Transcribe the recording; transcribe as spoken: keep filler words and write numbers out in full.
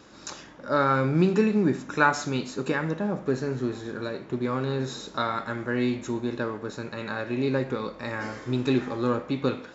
uh, mingling with classmates. Okay, I'm the type of person who's like, to be honest, uh, I'm very jovial type of person, and I really like to uh, mingle with a lot of people.